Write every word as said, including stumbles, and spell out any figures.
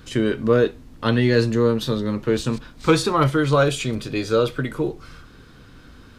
to it, but I know you guys enjoy them, so I was going to post them. Posted my first live stream today, so that was pretty cool.